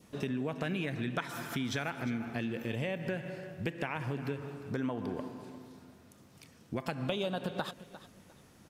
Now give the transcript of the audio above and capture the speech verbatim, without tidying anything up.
الوطنية للبحث في جرائم الإرهاب بالتعهد بالموضوع. وقد بينت التحقيق